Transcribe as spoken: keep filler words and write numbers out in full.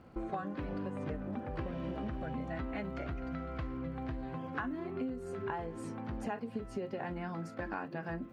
von interessierten Kunden und Kundinnen entdeckt. Anne ist als zertifizierte Ernährungsberaterin